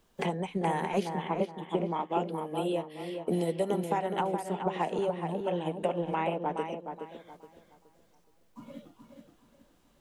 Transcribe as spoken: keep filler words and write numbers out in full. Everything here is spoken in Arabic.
ان احنا عشنا حاجات كتير مع بعض، وان هي ان دول فعلا اول صحبة حقيقية، وان هم اللي هيفضلوا معايا بعد كده.